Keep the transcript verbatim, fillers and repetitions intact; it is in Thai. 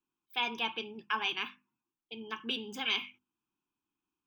แฟนแกเป็นอะไรนะเป็นนักบินใช่ไหม